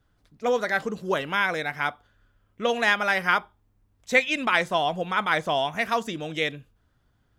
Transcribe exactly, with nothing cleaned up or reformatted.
ระบบจัดการคุณห่วยมากเลยนะครับโรงแรมอะไรครับเช็คอินบ่ายสองผมมาบ่ายสองให้เข้าสี่โมงเย็น